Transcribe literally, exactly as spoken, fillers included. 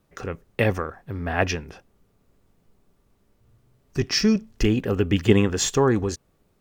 could have ever imagined. The true date of the beginning of the story was